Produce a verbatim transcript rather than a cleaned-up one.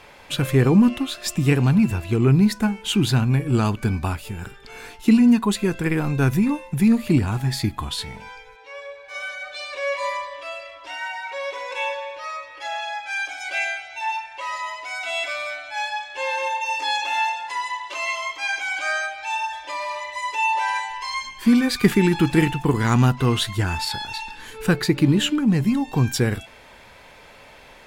Αφιερώματος στη Γερμανίδα βιολονίστα Σουζάνε Λάουτενμπάχερ, χίλια εννιακόσια τριάντα δύο με δύο χιλιάδες είκοσι. Φίλες και φίλοι του τρίτου προγράμματος, γεια σας. Θα ξεκινήσουμε με δύο κοντσέρτα